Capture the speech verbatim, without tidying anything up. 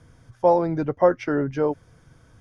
Following the departure of Joe.